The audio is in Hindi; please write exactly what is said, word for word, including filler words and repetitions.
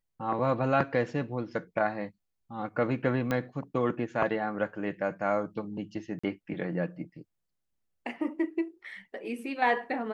हाँ, वह भला कैसे भूल सकता है। हाँ, कभी कभी मैं खुद तोड़ के सारे आम रख लेता था और तुम नीचे से देखती रह जाती थी। तो इसी बात पे हम